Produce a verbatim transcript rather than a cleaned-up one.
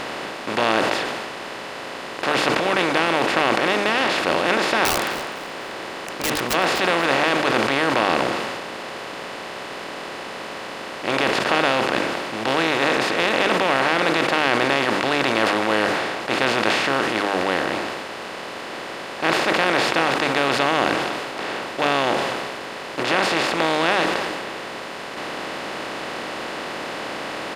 but for supporting Donald Trump, and in Nashville, in the South, gets busted over the head with a beer bottle and gets cut open, bleed, in, in a bar, having a good time, and now you're bleeding everywhere because of the shirt you were wearing. That's the kind of stuff that goes on. Well, Jussie Smollett